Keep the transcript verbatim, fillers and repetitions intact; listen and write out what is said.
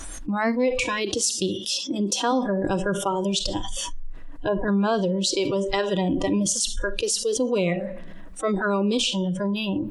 Margaret tried to speak and tell her of her father's death. Of her mother's, it was evident that Missus Purkis was aware, from her omission of her name.